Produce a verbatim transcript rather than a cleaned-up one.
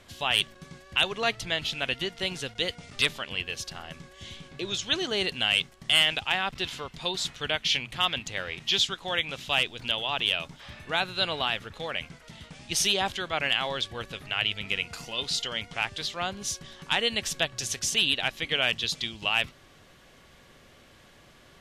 fight, I would like to mention that I did things a bit differently this time. It was really late at night, and I opted for post-production commentary, just recording the fight with no audio, rather than a live recording. You see, after about an hour's worth of not even getting close during practice runs, I didn't expect to succeed. I figured I'd just do live